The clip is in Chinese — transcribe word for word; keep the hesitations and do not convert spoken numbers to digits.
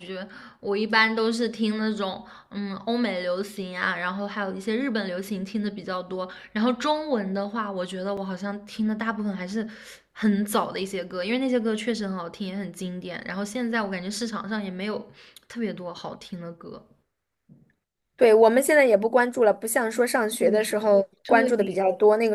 觉我一般都是听那种嗯欧美流行啊，然后还有一些日本流行听的比较多。然后中文的话，我觉得我好像听的大部分还是很早的一些歌，因为那些歌确实很好听，也很经典。然后现在我感觉市场上也没有特别多好听的歌。对，我们现在也不关注了，不像说上学的时候关注的比对较多，那个